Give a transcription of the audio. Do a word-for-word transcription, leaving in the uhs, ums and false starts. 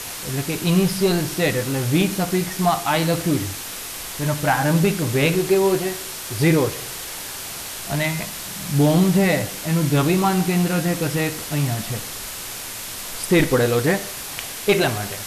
એટલે કે initial state એટલે વી સફિક્સમાં આઈ લખ્યું છે, તેનો પ્રારંભિક વેગ કેવો છે? ઝીરો છે. અને બોમ્બ છે એનું દ્રવ્યમાન કેન્દ્ર છે કશેક અહીંયા છે, સ્થિર પડેલો છે, એટલા માટે